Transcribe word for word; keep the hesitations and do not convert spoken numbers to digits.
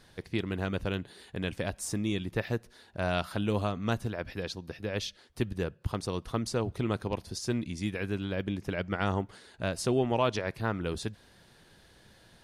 كثير منها مثلا أن الفئات السنية اللي تحت خلوها ما تلعب إحدى عشر ضد إحدى عشر، تبدأ بخمسة ضد خمسة، وكل ما كبرت في السن يزيد عدد اللاعبين اللي تلعب معاهم. سووا مراجعة كاملة وسد